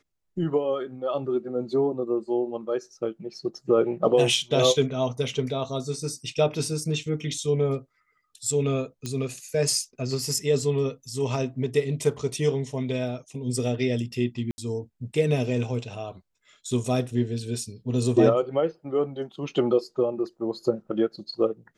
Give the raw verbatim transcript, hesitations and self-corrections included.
über in eine andere Dimension oder so. Man weiß es halt nicht sozusagen. Aber Das, das ja, stimmt auch, das stimmt auch. Also es ist, ich glaube, das ist nicht wirklich so eine, so eine, so eine fest, also es ist eher so eine, so halt mit der Interpretierung von der, von unserer Realität, die wir so generell heute haben. Soweit wie wir es wissen. Oder soweit. ja, die meisten würden dem zustimmen, dass dann das Bewusstsein verliert sozusagen.